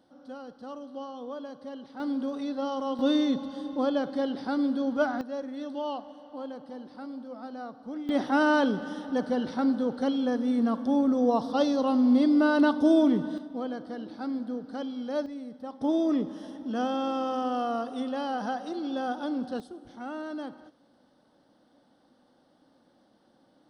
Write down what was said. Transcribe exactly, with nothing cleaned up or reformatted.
حتى ترضى ولك الحمد إذا رضيت ولك الحمد بعد الرضا ولك الحمد على كل حال. لك الحمد كالذي نقول وخيرا مما نقول، ولك الحمد كالذي تقول لا إله إلا أنت سبحانك.